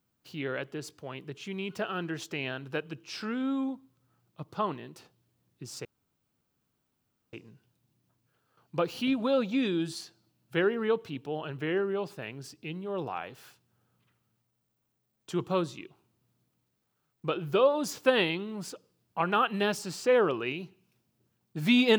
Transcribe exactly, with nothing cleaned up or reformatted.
here at this point that you need to understand that the true opponent is Satan. But he will use very real people and very real things in your life to oppose you. But those things are not necessarily the